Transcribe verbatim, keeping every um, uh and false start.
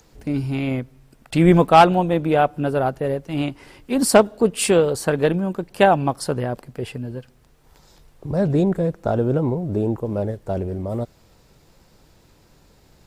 हैं, टीवी मुकालमों में भी आप नज़र आते रहते हैं। इन सब कुछ सरगर्मियों का क्या मकसद है आपके पेश नज़र? मैं दीन का एक तालिब इल्म हूँ, दीन को मैंने तालिब इल्म माना।